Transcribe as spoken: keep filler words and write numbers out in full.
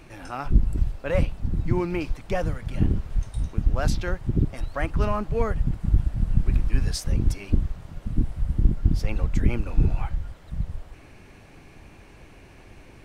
Yeah, huh? But hey, you and me together again. With Lester and Franklin on board, we can do this thing, T. This ain't no dream no more.